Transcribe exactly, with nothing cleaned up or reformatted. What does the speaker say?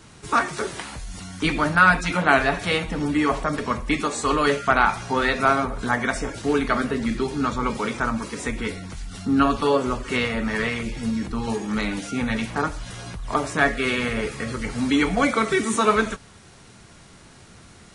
Y pues nada chicos, la verdad es que este es un vídeo bastante cortito, solo es para poder dar las gracias públicamente en YouTube, no solo por Instagram, porque sé que no todos los que me veis en YouTube me siguen en Instagram. O sea que eso que es un vídeo muy cortito solamente